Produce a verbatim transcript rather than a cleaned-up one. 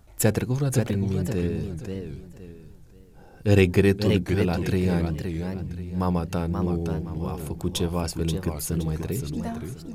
Ți-a trecut vreodată prin minte regretul că la trei ani mama ta nu a făcut ceva astfel încât să nu mai trăiești?